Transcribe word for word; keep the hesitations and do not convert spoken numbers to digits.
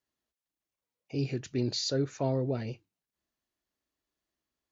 He had been so far away.